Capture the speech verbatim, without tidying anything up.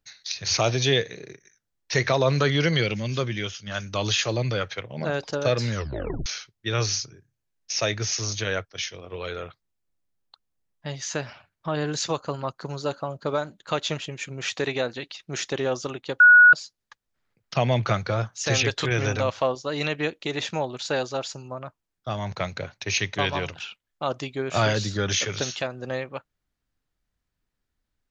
İşte sadece tek alanda yürümüyorum, onu da biliyorsun. Yani dalış falan da yapıyorum ama Evet, evet. kurtarmıyor. Biraz saygısızca yaklaşıyorlar olaylara. Neyse. Hayırlısı bakalım hakkımızda kanka. Ben kaçayım şimdi, şu müşteri gelecek. Müşteriye hazırlık yapacağız. Tamam kanka, Seni de teşekkür tutmayayım daha ederim. fazla. Yine bir gelişme olursa yazarsın bana. Tamam kanka, teşekkür ediyorum. Tamamdır. Hadi Ay, hadi görüşürüz. Öptüm, görüşürüz. kendine iyi bak.